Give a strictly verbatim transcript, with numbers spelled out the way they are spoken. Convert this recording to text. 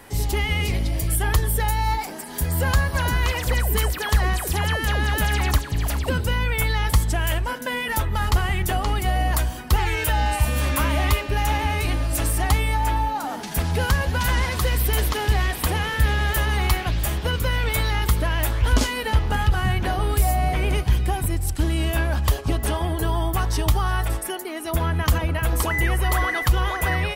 Street, sunset, sunrise, this is the last time, the very last time I made up my mind, oh yeah, baby, I ain't playing, so say oh, goodbye, this is the last time, the very last time I made up my mind, oh yeah, cause it's clear, you don't know what you want, some days you wanna hide and some days you wanna flaunt, baby.